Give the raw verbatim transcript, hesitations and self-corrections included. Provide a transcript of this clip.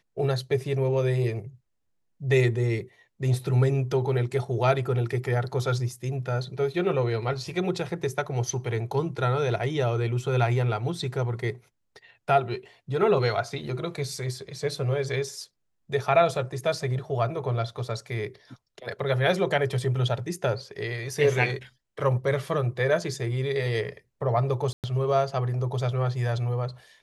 una especie nuevo de, de, de, de instrumento con el que jugar y con el que crear cosas distintas. Entonces yo no lo veo mal. Sí que mucha gente está como súper en contra, ¿no? De la I A o del uso de la I A en la música, porque tal vez yo no lo veo así. Yo creo que es, es, es eso, ¿no? Es, es dejar a los artistas seguir jugando con las cosas que, que- porque al final es lo que han hecho siempre los artistas, eh, ese re- Exacto. romper fronteras y seguir eh, probando cosas nuevas, abriendo cosas nuevas, ideas nuevas.